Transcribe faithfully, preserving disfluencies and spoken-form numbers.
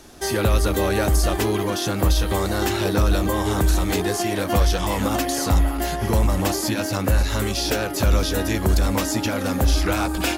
سیالازه باید صبور باشن عاشقانه هلال ما هم خمیده زیر واژه ها مبسم گمم آسی از همه همیشه تراژدی بودم آسی کردمش رپ